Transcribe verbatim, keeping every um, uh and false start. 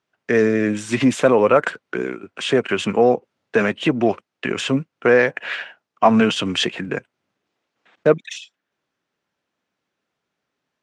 Eee, zihinsel olarak, eee, şey yapıyorsun, "O demek ki bu." diyorsun ve anlıyorsun bir şekilde. Ya, bir